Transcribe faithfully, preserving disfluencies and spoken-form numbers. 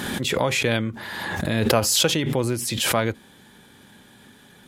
pięć osiem, ta z trzeciej pozycji, czwarta